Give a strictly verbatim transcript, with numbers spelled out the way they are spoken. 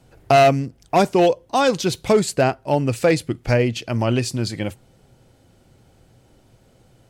um, I thought I'll just post that on the Facebook page, and my listeners are going to